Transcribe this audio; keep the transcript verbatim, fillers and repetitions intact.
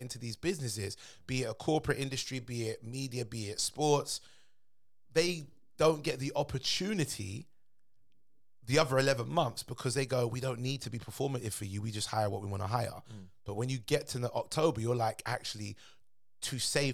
into these businesses, be it a corporate industry, be it media, be it sports, they don't get the opportunity the other eleven months because they go, we don't need to be performative for you. We just hire what we want to hire. Mm. But when you get to the October, you're like, actually, to save